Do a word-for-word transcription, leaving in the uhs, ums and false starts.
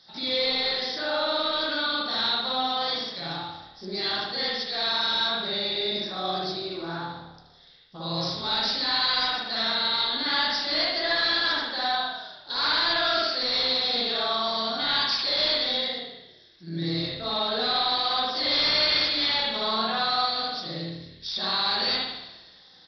Pieszo ta wojska z miasteczka wychodziła, poszła szlachta na cztery, a Rosyjo na cztery. My Polacy nieboroczy, szare